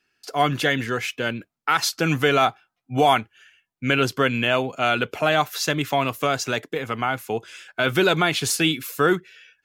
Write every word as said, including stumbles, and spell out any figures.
I'm James Rushton. Aston Villa one, Middlesbrough nil. Uh, the playoff semi-final first leg, bit of a mouthful. Uh, Villa managed to see it through.